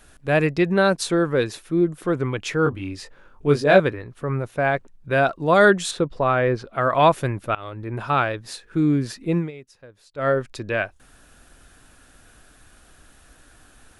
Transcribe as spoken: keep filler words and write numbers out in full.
That it did not serve as food for the mature bees was evident from the fact that large supplies are often found in hives whose inmates have starved to death.